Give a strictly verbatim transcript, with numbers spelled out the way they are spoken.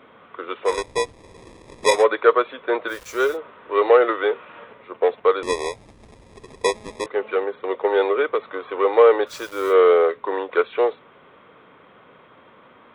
que je s'en doute pas. Il faut avoir des capacités intellectuelles vraiment élevées. Je pense pas les avoir. Je pense plutôt qu'infirmier ça me conviendrait parce que c'est vraiment un métier de euh, communication.